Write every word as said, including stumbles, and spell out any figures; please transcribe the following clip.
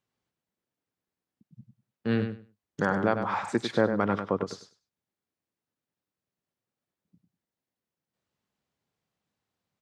إمم. يعني لأ ما حسيتش فيها بملل خالص.